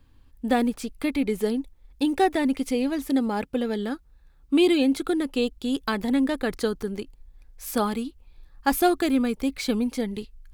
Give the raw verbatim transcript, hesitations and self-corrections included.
దాని చిక్కటి డిజైన్, ఇంకా దానికి చేయవలసిన మార్పుల వల్ల మీరు ఎంచుకున్న కేక్కి అదనంగా ఖర్చవుతుంది. సారీ, అసౌకర్యమైతే క్షమించండి.